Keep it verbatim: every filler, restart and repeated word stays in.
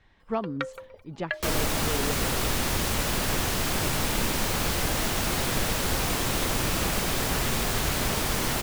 Crumbs ejaculated.